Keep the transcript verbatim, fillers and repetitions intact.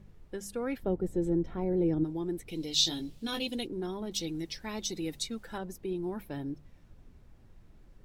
The story focuses entirely on the woman's condition, not even acknowledging the tragedy of two cubs being orphaned.